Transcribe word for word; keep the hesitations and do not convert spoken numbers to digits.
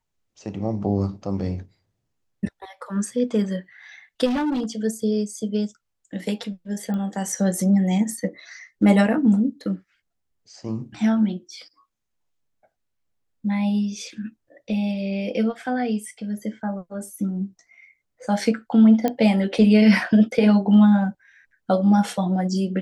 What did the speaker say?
Seria uma boa também. É, com certeza. Porque realmente você se vê, vê que você não tá sozinho nessa, melhora muito, Sim. realmente. Mas é, eu vou falar isso que você falou assim. Só fico com muita pena. Eu queria ter alguma, alguma forma de